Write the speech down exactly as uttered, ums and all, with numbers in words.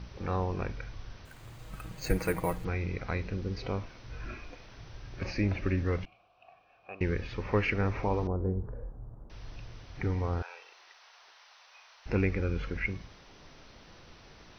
now, like, since I got my items and stuff, it seems pretty good. Anyway, so first you're gonna follow my link to my the link in the description.